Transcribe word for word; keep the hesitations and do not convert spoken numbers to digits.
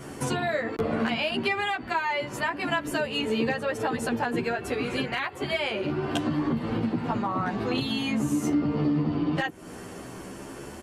Sir, I ain't giving up, guys. Not giving up so easy. You guys always tell me sometimes I give up too easy. Not today. Come on, please. That's